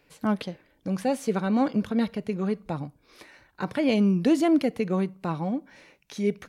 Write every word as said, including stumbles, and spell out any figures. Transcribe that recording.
Ok. Donc ça, c'est vraiment une première catégorie de parents. Après, il y a une deuxième catégorie de parents qui est